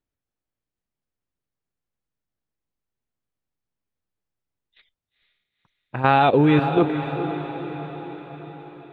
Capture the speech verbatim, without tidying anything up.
Ah, uy, eso es lo que...